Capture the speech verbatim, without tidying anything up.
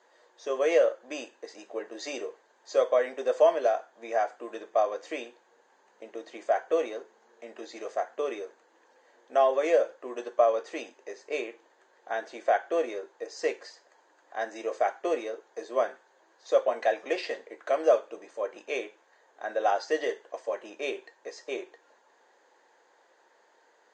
So over here b is equal to zero. So according to the formula, we have two to the power three into three factorial into zero factorial. Now over here two to the power three is eight and three factorial is six and zero factorial is one. So upon calculation it comes out to be forty-eight and the last digit of forty-eight is eight.